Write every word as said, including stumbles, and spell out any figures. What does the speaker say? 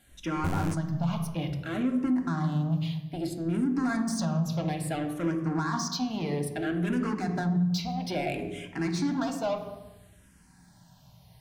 job, I was like, that's it. I have been eyeing these new Blundstones for myself for like the last two years, and I'm gonna go get them today. And I treated myself